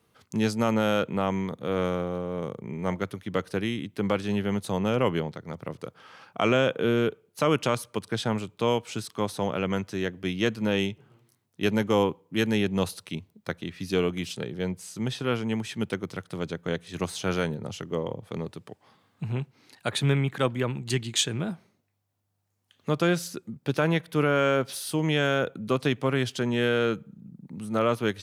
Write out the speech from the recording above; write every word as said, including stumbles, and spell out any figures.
nieznane nam, e, nam gatunki bakterii i tym bardziej nie wiemy, co one robią tak naprawdę. Ale e, cały czas podkreślam, że to wszystko są elementy jakby jednej, jednego, jednej jednostki takiej fizjologicznej, więc myślę, że nie musimy tego traktować jako jakieś rozszerzenie naszego fenotypu. Mhm. A krzymy mikrobiom, gdzie gikrzymy? No to jest pytanie, które w sumie do tej pory jeszcze nie znalazło jakiejś